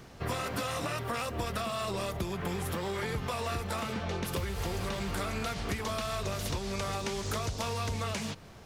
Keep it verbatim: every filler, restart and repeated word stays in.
Подала, пропадала, тут устроив балаган. Стойку громко напевала, словно лодка половна.